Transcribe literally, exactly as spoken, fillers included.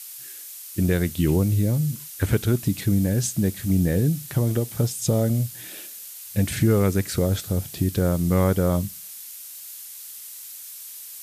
in der Region hier. Er vertritt die Kriminellsten der Kriminellen, kann man glaube ich fast sagen. Entführer, Sexualstraftäter, Mörder.